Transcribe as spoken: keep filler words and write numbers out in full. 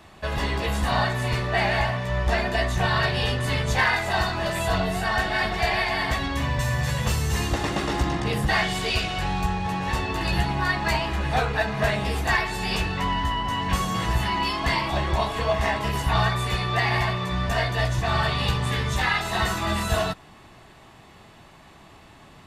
It's hard to bear when they're trying to chat on the soul, sun and air. It's Majesty, we look my way. Hope and pray. It's Majesty, to beware. Are you off your head? It's hard to bear when they're trying to chat on the soul.